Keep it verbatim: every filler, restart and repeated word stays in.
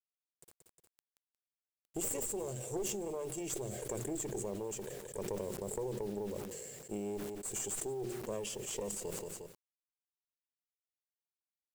Естественно, очень романтично, как ключик и замочек, которые находят друг друга, и существует дальше счастье.